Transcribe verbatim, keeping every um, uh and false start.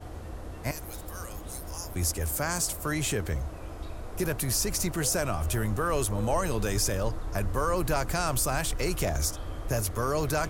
And with Burrow's, you always get fast, free shipping. Get up to sixty percent off during Burrow's Memorial Day sale at burrow.com slash ACAST. That's burrow.com